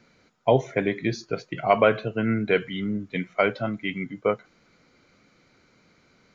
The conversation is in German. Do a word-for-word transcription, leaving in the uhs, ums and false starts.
Auffällig ist, dass die Arbeiterinnen der Bienen den Faltern gegenüber